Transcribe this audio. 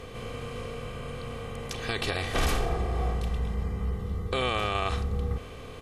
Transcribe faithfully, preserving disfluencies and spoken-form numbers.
Okay. Uh.